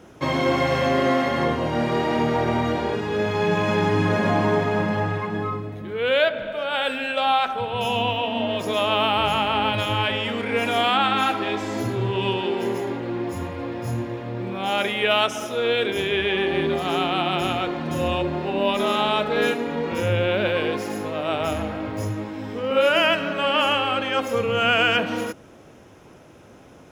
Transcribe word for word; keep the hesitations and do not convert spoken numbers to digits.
Fresca